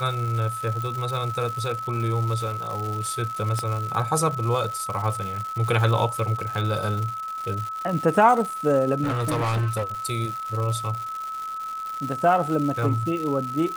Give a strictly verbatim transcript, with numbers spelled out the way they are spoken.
مثلا في حدود مثلا ثلاث مسائل كل يوم مثلا او ستة مثلا، على حسب الوقت صراحة يعني. ممكن احل اكتر، ممكن احل اقل كده. انت تعرف لما انا تكون طبعا انت بتيجي دراسة، انت تعرف لما كم التنسيق يوديك